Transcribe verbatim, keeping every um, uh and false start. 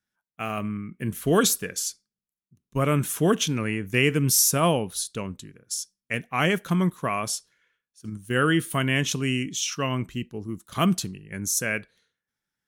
um, enforce this. But unfortunately, they themselves don't do this. And I have come across some very financially strong people who've come to me and said,